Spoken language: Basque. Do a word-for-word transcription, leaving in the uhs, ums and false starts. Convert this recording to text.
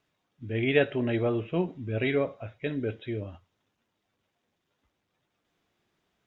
Begiratu nahi baduzu berriro azken bertsioa.